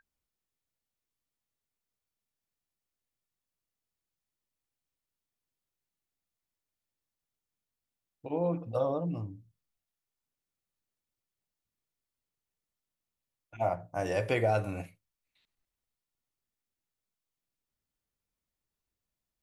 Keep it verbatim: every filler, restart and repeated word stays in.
Pô, que da hora, mano. Ah, aí é pegado, né?